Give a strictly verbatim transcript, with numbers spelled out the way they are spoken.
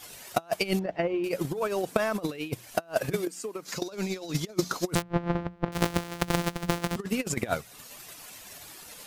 uh, in a royal family uh, whose sort of colonial yoke was one hundred years ago.